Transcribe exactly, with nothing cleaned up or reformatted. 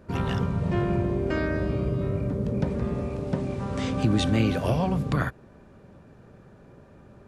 He was made all of bark.